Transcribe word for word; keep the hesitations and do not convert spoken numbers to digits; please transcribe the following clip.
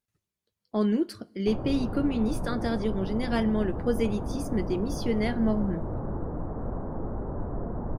En outre, les pays communistes interdiront généralement le prosélytisme des missionnaires mormons.